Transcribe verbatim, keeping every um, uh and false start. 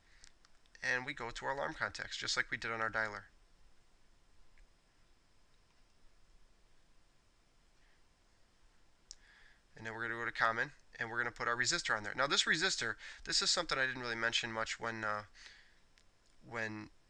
and we go to our alarm context, just like we did on our dialer. And then we're going to go to common, and we're going to put our resistor on there. Now this resistor, this is something I didn't really mention much when uh, when